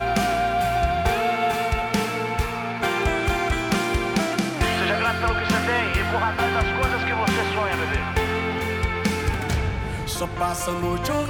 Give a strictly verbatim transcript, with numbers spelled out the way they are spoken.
Seja grato pelo que você tem e corra atrás das coisas que você sonha, bebê. Só passa a noite